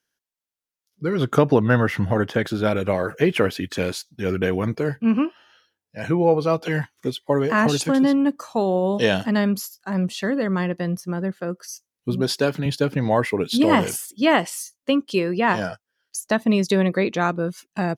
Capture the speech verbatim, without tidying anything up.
There was a couple of members from Heart of Texas out at our H R C test the other day, wasn't there? Mm-hmm. Yeah, who all was out there? That's part of it. Ashlyn and Nicole. Yeah, and I'm I'm sure there might have been some other folks. Was Miss Stephanie Stephanie Marshall that started? Yes, yes. Thank you. Yeah, yeah. Stephanie's doing a great job of uh,